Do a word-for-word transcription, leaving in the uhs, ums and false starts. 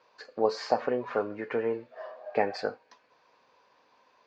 was suffering from uterine cancer.